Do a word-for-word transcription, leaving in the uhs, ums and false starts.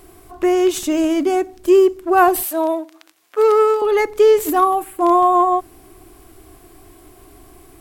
Pêcher des petits poissons pour les petits enfants.